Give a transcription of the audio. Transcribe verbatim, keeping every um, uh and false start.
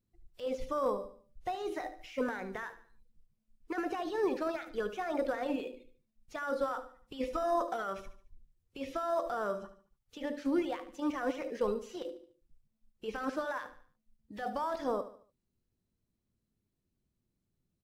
is full， 杯子是满的。那么在英语中呀，有这样一个短语叫做 be full of。be full of 这个主语呀，经常是容器。比方说了 the bottle